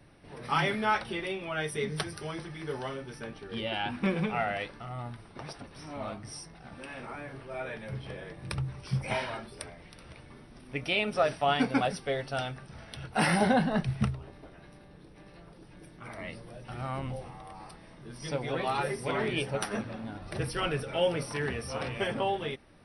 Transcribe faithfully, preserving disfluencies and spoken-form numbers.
I am not kidding when I say this is going to be the run of the century. Yeah. Alright. Um, where's the plugs? Oh, man, I am glad I know Jay. That's all I'm saying. The games I find in my spare time. Alright. Um, so what, what are you hooked up in now? This run is only serious. So yeah. Only.